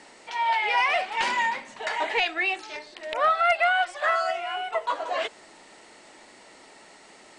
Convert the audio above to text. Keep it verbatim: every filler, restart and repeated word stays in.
Yay! Okay, Maria's. Oh my gosh, Marlene!